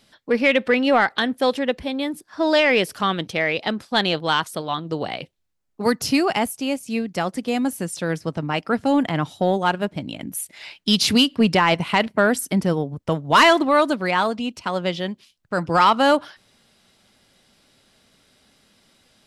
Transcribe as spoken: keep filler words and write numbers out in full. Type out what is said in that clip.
We're here to bring you our unfiltered opinions, hilarious commentary, and plenty of laughs along the way. We're two S D S U Delta Gamma sisters with a microphone and a whole lot of opinions. Each week, we dive headfirst into the wild world of reality television from Bravo